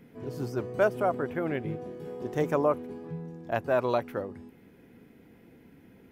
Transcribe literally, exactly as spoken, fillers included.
This is the best opportunity to take a look at that electrode.